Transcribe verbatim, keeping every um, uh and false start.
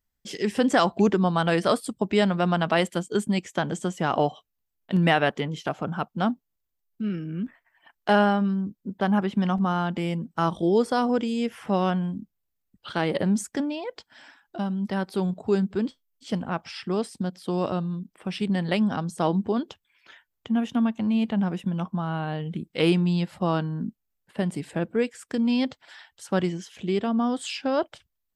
Ich, ich finde es ja auch gut, immer mal Neues auszuprobieren. Und wenn man da weiß, das ist nichts, dann ist das ja auch ein Mehrwert, den ich davon habe, ne? Mhm. Ähm, dann habe ich mir nochmal den Arosa-Hoodie von Freie Ems genäht. Ähm, der hat so einen coolen Bündchenabschluss mit so ähm, verschiedenen Längen am Saumbund. Den habe ich nochmal genäht. Dann habe ich mir nochmal die Amy von Fancy Fabrics genäht. Das war dieses Fledermaus-Shirt.